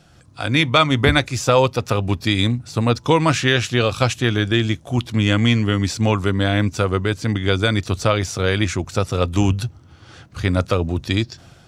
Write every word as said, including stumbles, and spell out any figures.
אני בא מבין הכיסאות התרבותיים, זאת אומרת, כל מה שיש לי רכשתי על ידי ליקוט מימין ומשמאל ומהאמצע, ובעצם בגלל זה אני תוצר ישראלי שהוא קצת רדוד, מבחינה תרבותית.